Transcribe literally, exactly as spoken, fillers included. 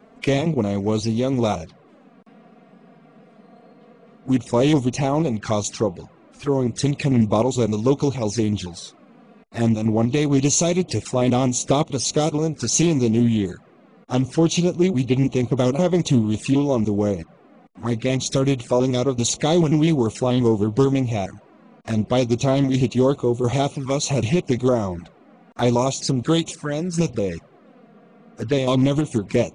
gang when I was a young lad. We'd fly over town and cause trouble, throwing tin cannon bottles at the local Hells Angels. And then one day we decided to fly non-stop to Scotland to see in the new year. Unfortunately, we didn't think about having to refuel on the way. My gang started falling out of the sky when we were flying over Birmingham. And by the time we hit York, over half of us had hit the ground. I lost some great friends that day. A day I'll never forget.